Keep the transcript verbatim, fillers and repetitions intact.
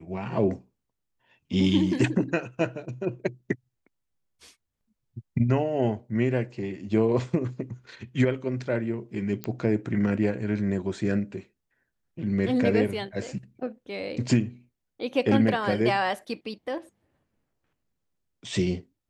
Wow. Y no, mira que yo, yo al contrario, en época de primaria era el negociante, el El mercader, negociante. así. Ok. Sí, ¿Y qué el mercader, contrabandeabas? ¿Quipitos? sí.